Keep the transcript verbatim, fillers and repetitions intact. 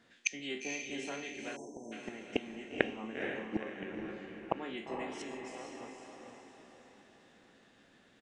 Çünkü yetenekli insan diyor ki ben yetenekliyim deyip devam ediyor. Ama yeteneksiz insan